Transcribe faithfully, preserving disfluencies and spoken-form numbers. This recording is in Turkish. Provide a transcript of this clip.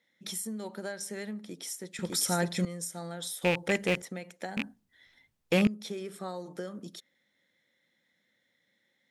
İkisini de o kadar severim ki ikisi de çok İkisi de sakin çok insanlar. Sohbet etmekten en keyif aldığım iki